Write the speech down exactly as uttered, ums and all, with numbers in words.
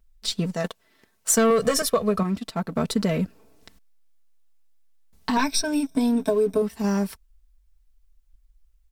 achieve that. So this is what we're going to talk about today. I actually think that we both have